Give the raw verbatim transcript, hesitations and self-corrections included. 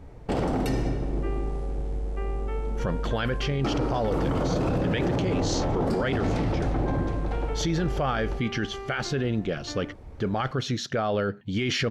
From climate change to politics, and make the case for a brighter future. Season five features fascinating guests like democracy scholar Yesha